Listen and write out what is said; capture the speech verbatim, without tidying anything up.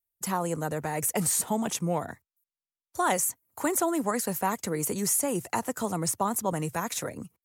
Italian leather bags, and so much more. Plus, Quince only works with factories that use safe, ethical, and responsible manufacturing.